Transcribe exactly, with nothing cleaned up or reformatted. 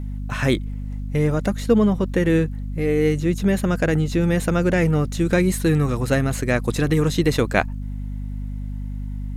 はい、えー、私どものホテル、えー、じゅういちめいさまからにじゅうめいさまぐらいの中華議室というのがございますが、こちらでよろしいでしょうか。